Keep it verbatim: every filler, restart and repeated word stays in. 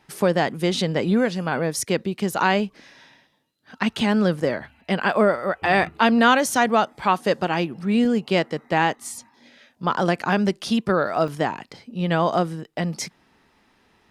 for that vision that you were talking about, Rev Skip, because I I can live there. And I, or, or I, I'm not a sidewalk prophet, but I really get that that's my, like, I'm the keeper of that, you know, of, and to